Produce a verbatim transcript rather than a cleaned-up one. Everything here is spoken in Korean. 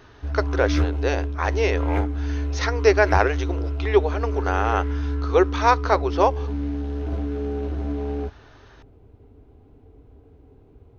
생각들 하시는데 아니에요. 상대가 나를 지금 웃기려고 하는구나. 그걸 파악하고서